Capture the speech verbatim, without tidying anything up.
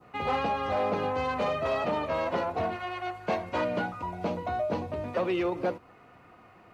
कवियों का